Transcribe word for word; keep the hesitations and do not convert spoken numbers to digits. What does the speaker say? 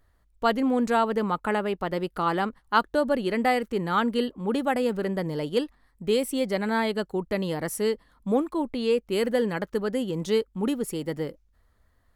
பதிமூன்றாவது மக்களவைப் பதவிக்காலம் அக்டோபர் இரண்டாயிரத்தி நான்கில் முடிவடையவிருந்த நிலையில், தேசிய ஜனநாயகக் கூட்டணி அரசு முன்கூட்டியே தேர்தல் நடத்துவது என்று முடிவு செய்தது.